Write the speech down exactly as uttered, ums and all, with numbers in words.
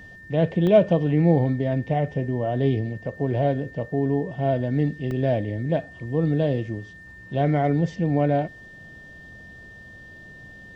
لكن لا تظلموهم بأن تعتدوا عليهم وتقول هذا تقولوا هذا من إذلالهم، لا، الظلم لا يجوز لا مع المسلم ولا